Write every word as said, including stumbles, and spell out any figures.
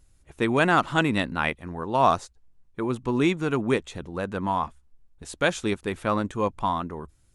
If they went out hunting at night and were lost, it was believed that a witch had led them off, especially if they fell into a pond or